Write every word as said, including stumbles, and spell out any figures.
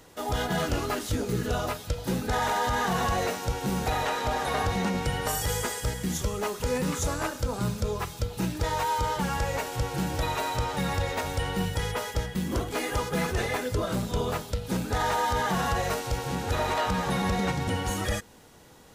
I wanna lose your love tonight, tonight. Solo quiero usar tu amor tonight, tonight. No quiero perder tu amor.